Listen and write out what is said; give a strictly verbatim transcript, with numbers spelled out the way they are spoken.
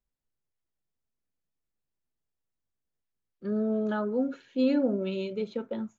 Hum, algum filme? Deixa eu pensar.